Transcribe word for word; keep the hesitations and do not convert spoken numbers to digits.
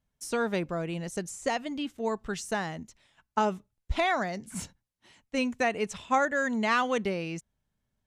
survey, Brody, and it said seventy-four percent of parents think that it's harder nowadays